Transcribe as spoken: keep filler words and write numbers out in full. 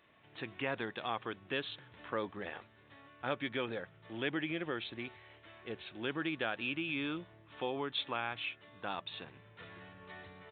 together to offer this program. I hope you go there. Liberty University. It's liberty.edu forward slash Dobson.